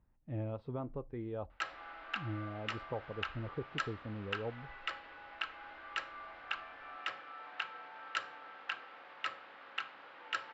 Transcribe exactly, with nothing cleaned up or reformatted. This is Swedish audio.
Eh, så väntat är att eh, det skapades hundrasjuttio tusen nya jobb.